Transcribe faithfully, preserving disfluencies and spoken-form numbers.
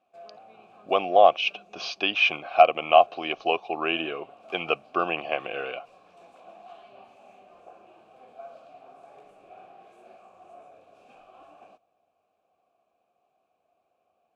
When launched, the station had a monopoly of local radio in the Birmingham area.